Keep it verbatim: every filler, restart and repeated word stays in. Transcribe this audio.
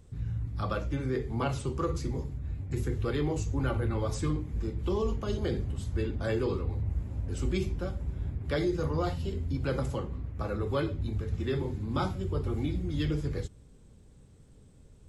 A partir de marzo próximo, efectuaremos una renovación de todos los pavimentos del aeródromo, de su pista, calles de rodaje y plataforma, para lo cual invertiremos más de cuatro mil millones de pesos.